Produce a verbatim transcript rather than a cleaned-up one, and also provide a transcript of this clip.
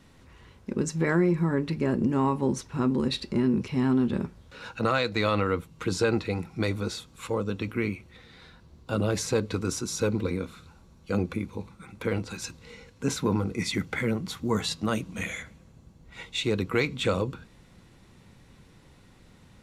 It was very hard to get novels published in Canada. And I had the honour of presenting Mavis for the degree. And I said to this assembly of young people and parents, I said, this woman is your parents' worst nightmare. She had a great job.